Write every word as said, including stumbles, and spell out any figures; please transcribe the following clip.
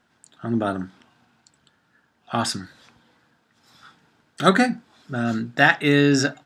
on the bottom. Awesome. Okay, um, that is